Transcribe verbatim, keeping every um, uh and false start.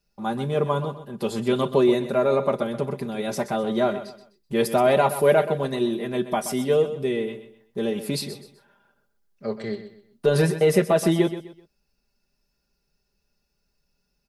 mamá ni mi hermano, entonces yo no podía entrar al apartamento porque no había sacado llaves. Yo estaba era afuera como en el, en el pasillo de, del edificio. Ok. Entonces ese pasillo